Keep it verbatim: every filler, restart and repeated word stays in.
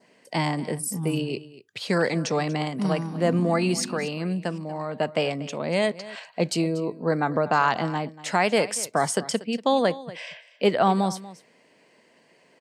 and it's mm. the pure enjoyment. Mm. Like the more you scream, the more that they enjoy it. I do remember that, and I try to express it to people. Like it almost